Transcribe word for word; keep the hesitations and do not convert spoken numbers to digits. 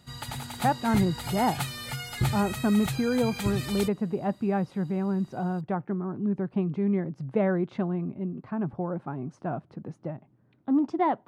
kept on his desk uh, some materials related to the F B I surveillance of Doctor Martin Luther King Junior It's very chilling and kind of horrifying stuff to this day. I mean, to that